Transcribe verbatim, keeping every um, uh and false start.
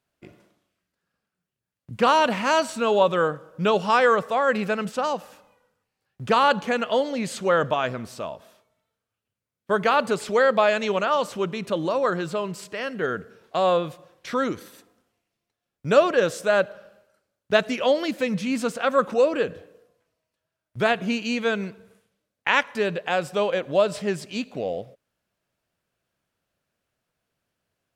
God has no other, no higher authority than himself. God can only swear by himself. For God to swear by anyone else would be to lower his own standard of truth. Notice that, that the only thing Jesus ever quoted, that he even acted as though it was his equal,